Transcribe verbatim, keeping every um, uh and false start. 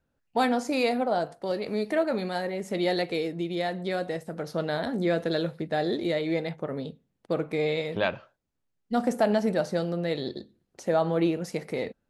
Bueno, sí, es verdad. Podría, mi- creo que mi madre sería la que diría, llévate a esta persona, llévatela al hospital y de ahí vienes por mí. Porque Claro. no es que está en una situación donde él se va a morir si es que